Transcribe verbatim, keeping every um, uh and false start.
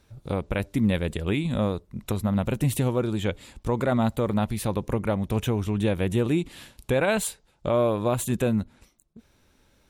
predtým nevedeli. To znamená, predtým ste hovorili, že programátor napísal do programu to, čo už ľudia vedeli. Teraz vlastne ten